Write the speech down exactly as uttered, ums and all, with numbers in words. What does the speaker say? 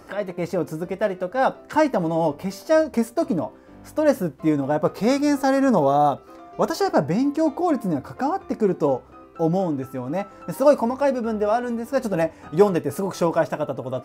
書いて消しを続けたりとか、書いたものを消しちゃう、消す時のストレスっていうのがやっぱ軽減されるのは、私はやっぱり勉強効率には関わってくると思うんですよね。すごい細かい部分ではあるんですが、ちょっとね、読んでてすごく紹介したかったところだった